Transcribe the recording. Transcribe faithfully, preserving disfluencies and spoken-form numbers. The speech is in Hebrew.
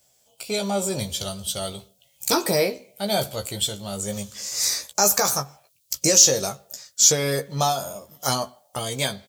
כי המאזינים שלנו שאלו. אוקיי. אני אוהב פרקים של מאזינים. אז ככה, יש שאלה, שמה, העניין,